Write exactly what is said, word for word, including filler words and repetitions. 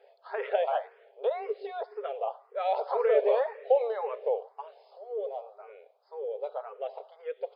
はいはいはい。練習室なんだ。あ、それで本名はそう。あ、そうなんだ。そうだからまあ先に言っとく